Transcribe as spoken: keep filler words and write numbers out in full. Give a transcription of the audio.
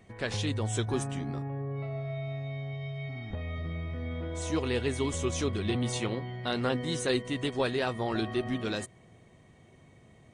caché dans ce costume. Sur les réseaux sociaux de l'émission, un indice a été dévoilé avant le début de la